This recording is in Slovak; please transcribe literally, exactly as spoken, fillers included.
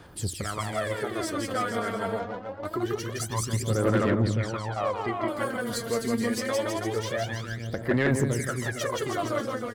Správanie Richarda Sulíka, akože čo dnes ktoré robia musí a tú situáciu nie je zbytočne, tak neviem si predstaviť, čo